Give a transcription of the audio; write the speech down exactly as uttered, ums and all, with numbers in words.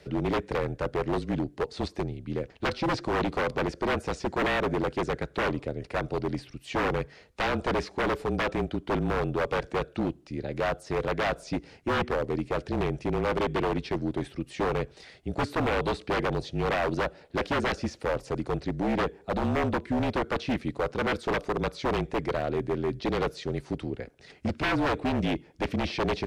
duemilatrenta per lo sviluppo sostenibile. L'arcivescovo ricorda l'esperienza secolare della Chiesa Cattolica nel campo dell'istruzione, tante le scuole fondate in tutto il mondo, aperte a tutti, ragazze e ragazzi e ai poveri che altrimenti non avrebbero ricevuto istruzione. In questo modo, spiega Monsignor Ausa, la Chiesa si sforza di contribuire ad un mondo più unito e pacifico attraverso la formazione integrale delle generazioni future. Il P E S U quindi definisce necessario